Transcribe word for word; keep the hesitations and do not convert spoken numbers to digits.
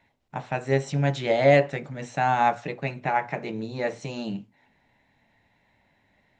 a fazer assim uma dieta e começar a frequentar a academia assim